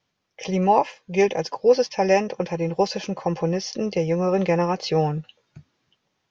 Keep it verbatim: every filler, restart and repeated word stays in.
Klimow gilt als großes Talent unter den russischen Komponisten der jüngeren Generation.